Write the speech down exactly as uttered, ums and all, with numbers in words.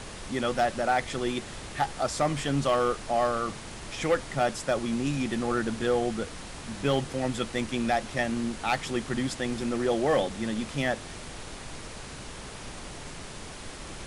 you know, that, that actually ha- assumptions are, are shortcuts that we need in order to build build forms of thinking that can actually produce things in the real world. You know, you can't